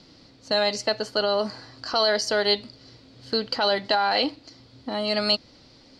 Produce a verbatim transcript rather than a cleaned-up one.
So I just got this little color assorted food colored dye. Uh, you're going to make